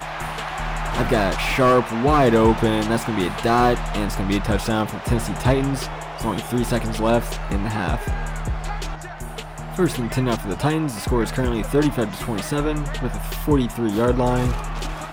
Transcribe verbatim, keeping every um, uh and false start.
I've got Sharp wide open. That's going to be a dot, and it's going to be a touchdown for the Tennessee Titans. There's only three seconds left in the half. First and ten now for the Titans. The score is currently thirty-five to twenty-seven with a forty-three yard line.